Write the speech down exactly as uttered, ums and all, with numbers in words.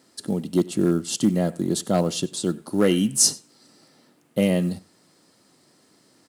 It's going to get your student athlete scholarships or grades. And